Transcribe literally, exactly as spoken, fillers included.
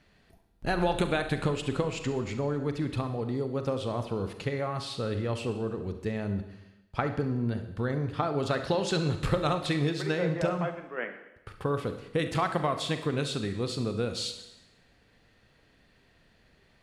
And welcome back to Coast to Coast. George Noory with you. Tom O'Neill with us, author of Chaos. Uh, he also wrote it with Dan Piepenbring. How, was I close in pronouncing his Pretty name, good, yeah, Tom? Piepenbring. Perfect. Hey, talk about synchronicity. Listen to this.